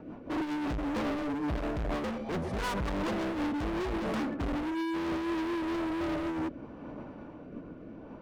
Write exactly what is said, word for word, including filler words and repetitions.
It's not the way it used to be.